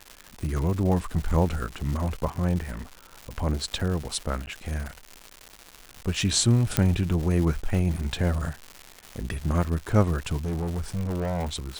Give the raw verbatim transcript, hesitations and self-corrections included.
The yellow dwarf compelled her to mount behind him upon his terrible Spanish cat. But she soon fainted away with pain and terror, and did not recover till they were within the walls of his